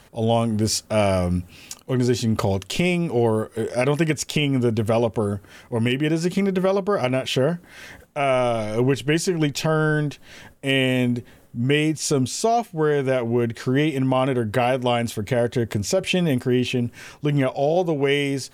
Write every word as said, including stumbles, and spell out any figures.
along this um, organization called King, or I don't think it's King the developer, or maybe it is a King the developer. I'm not sure. Uh, which basically turned and made some software that would create and monitor guidelines for character conception and creation, looking at all the ways